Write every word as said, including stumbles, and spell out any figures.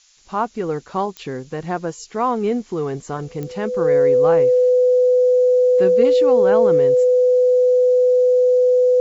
popular culture that have a strong influence on contemporary life. The visual elements